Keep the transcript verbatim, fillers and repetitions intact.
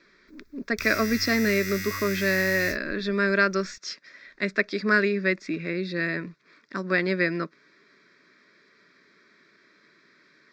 také obyčajné jednoducho, že, že majú radosť aj z takých malých vecí, hej, že, alebo ja neviem, no